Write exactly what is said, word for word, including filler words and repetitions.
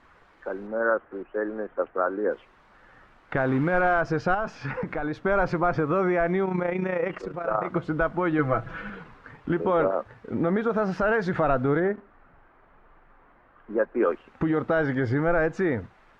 Καλημέρα στους Έλληνες της Αυστραλίας. Καλημέρα σε εσάς, καλησπέρα σε εμάς εδώ, διανύουμε, είναι έξι παρά είκοσι το απόγευμα. Λοιπόν, νομίζω θα σας αρέσει η Φαραντούρη. Γιατί όχι. Που γιορτάζει και σήμερα, έτσι.